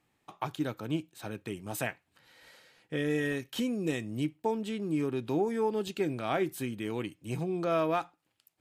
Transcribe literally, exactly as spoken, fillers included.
明らかにされていません。えー、近年日本人による同様の事件が相次いでおり、日本側は